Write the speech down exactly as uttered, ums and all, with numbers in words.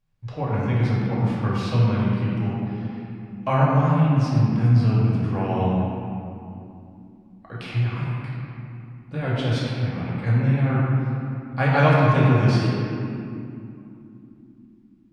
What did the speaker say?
Important, I think it's important for so many people. Our minds in benzo withdrawal are chaotic. They are just chaotic, and they are, I, I often think of this